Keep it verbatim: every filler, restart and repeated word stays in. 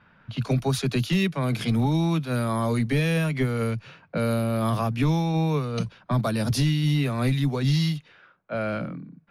qui composent cette équipe, un Greenwood, un Højbjerg, euh, un Rabiot, euh, un Balerdi, un Eli Wahi. Euh,